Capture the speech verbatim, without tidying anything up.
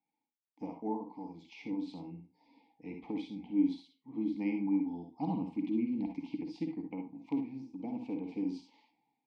the oracle has chosen a person whose whose name we will, I don't know if we do even have to keep it secret, but for his, the benefit of his